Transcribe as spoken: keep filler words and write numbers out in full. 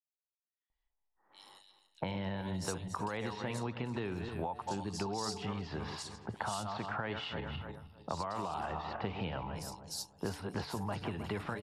And the greatest thing we can do is walk through the door of Jesus, the consecration of our lives to Him. This, this will make it a different